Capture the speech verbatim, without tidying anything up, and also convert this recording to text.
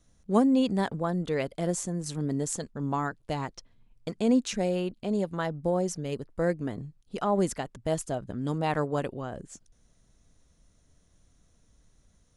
One need not wonder at Edison's reminiscent remark that, in any trade any of my boys made with Bergman, he always got the best of them, no matter what it was.